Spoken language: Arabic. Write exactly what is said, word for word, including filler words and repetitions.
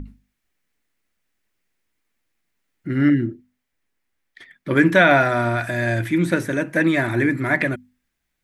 امم طب انت، آه، في مسلسلات تانية علمت معاك؟ انا